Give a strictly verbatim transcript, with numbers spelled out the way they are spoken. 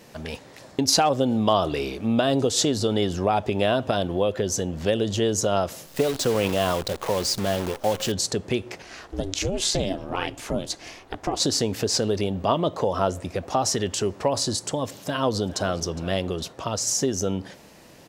In southern Mali, mango season is wrapping up and workers in villages are filtering out across mango orchards to pick the juicy and ripe fruit. A processing facility in Bamako has the capacity to process twelve thousand tons of mangoes per season.